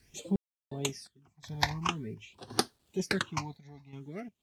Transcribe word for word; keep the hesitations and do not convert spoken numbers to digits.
Mas funciona normalmente. Vou testar aqui um outro joguinho agora.